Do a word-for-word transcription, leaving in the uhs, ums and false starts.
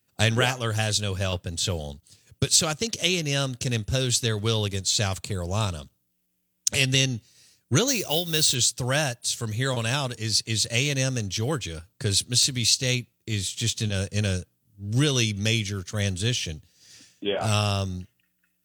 and Rattler has no help and so on. But so I think A and M can impose their will against South Carolina. And then really Ole Miss's threats from here on out is is A and M and Georgia, because Mississippi State is just in a in a really major transition. Yeah. Um,